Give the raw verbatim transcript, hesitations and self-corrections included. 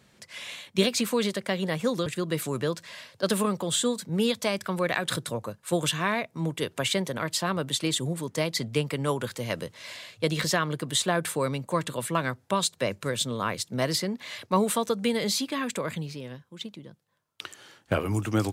Directievoorzitter Carina Hilders wil bijvoorbeeld dat er voor een consult meer tijd kan worden uitgetrokken. Volgens haar moeten patiënt en arts samen beslissen hoeveel tijd ze denken nodig te hebben. Ja, die gezamenlijke besluitvorming, korter of langer, past bij personalized medicine. Maar hoe valt dat binnen een ziekenhuis te organiseren? Hoe ziet u dat? Ja, we moeten met